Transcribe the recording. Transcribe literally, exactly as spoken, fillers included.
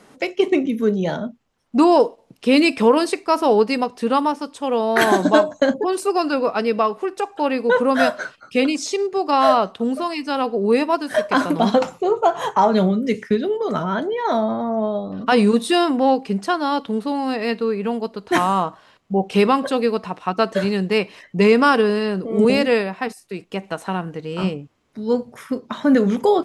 뺏기는 기분이야. 너 괜히 결혼식 가서 어디 막 드라마서처럼 막 혼수건 들고 아니 막 훌쩍거리고 그러면 괜히 신부가 동성애자라고 오해받을 수 아, 있겠다 너. 맙소사. 아니, 언니, 그 정도는 아니야. 아 요즘 뭐 괜찮아 동성애도 이런 것도 다 뭐 개방적이고 다 받아들이는데 내 말은 응. 오해를 할 수도 있겠다 아, 사람들이. 뭐, 그, 아, 근데 울 것